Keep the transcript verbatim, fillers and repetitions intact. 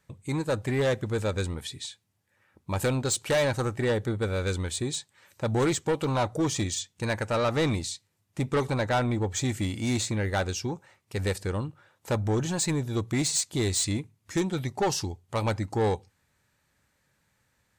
είναι τα τρία επίπεδα δέσμευσης. Μαθαίνοντας ποια είναι αυτά τα τρία επίπεδα δέσμευσης, θα μπορείς πρώτον να ακούσεις και να καταλαβαίνεις τι πρόκειται να κάνουν οι υποψήφοι ή οι συνεργάτες σου, και δεύτερον, θα μπορείς να συνειδητοποιήσεις και εσύ ποιο είναι το δικό σου πραγματικό